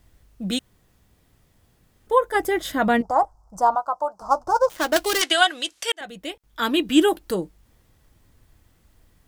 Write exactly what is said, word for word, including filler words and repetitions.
কাপড় কাচার সাবানটা জামা কাপড় ধবধবে সাদা করে দেওয়ার মিথ্যে দাবিতে আমি বিরক্ত।